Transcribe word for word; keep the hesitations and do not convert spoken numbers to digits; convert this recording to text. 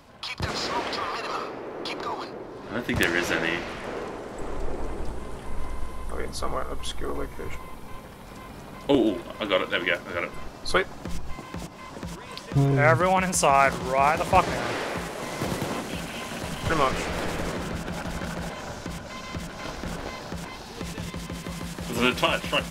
Keep that smoke to a minimum. Keep going. I don't think there is any. Oh, in somewhere obscure location. Oh, I got it. There we go. I got it. Sweet. Mm. Everyone inside, right the fuck now. Pretty much. Was it a touch? Right.